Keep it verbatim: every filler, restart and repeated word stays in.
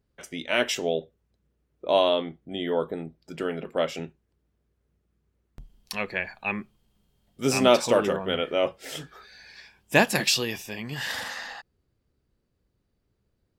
the actual um, New York and the, during the Depression. Okay, I'm. This I'm is not totally Star Trek wrong. Minute, though. That's actually a thing.